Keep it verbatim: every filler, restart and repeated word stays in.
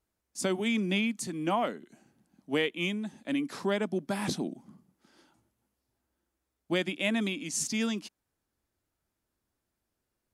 So we need to know we're in an incredible battle where the enemy is stealing